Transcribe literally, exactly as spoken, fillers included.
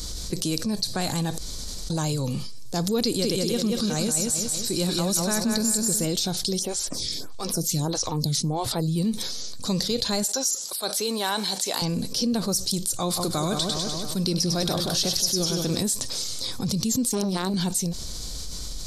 begegnet bei einer Leihung. Da wurde ihr der Ehrenpreis für ihr herausragendes gesellschaftliches und soziales Engagement verliehen. Konkret heißt es, vor zehn Jahren hat sie ein Kinderhospiz aufgebaut, von dem sie heute auch Geschäftsführerin ist. Und in diesen zehn Jahren hat sie